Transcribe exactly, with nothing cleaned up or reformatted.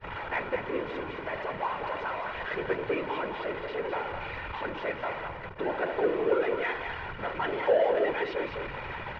and that is that's a wow คือเป็นเป็นคอนเซ็ปต์ใช่ไหมคอนเซ็ปต์แบบตัวการ์ตูนอะไรเงี้ยแบบมันโฟอะไรนะใช่ไหม